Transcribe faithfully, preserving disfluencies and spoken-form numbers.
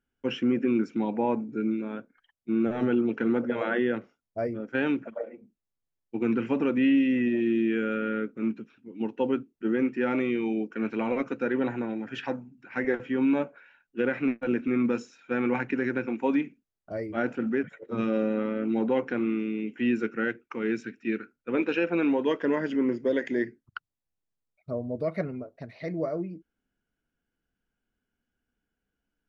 نخش ميتنجز مع بعض، ن- نعمل مكالمات جماعية. ايوه. فاهم. وكنت الفترة دي آه، كنت في- مرتبط ببنت يعني، وكانت العلاقة تقريبا احنا ما فيش حد حاجة في يومنا غير احنا الاتنين بس. فاهم. الواحد كده كده كان فاضي ايوه. وقاعد في البيت. آه، الموضوع كان فيه ذكريات كويسة كتير. طب انت شايف ان الموضوع كان وحش بالنسبة لك ليه؟ هو الموضوع كان كان حلو قوي.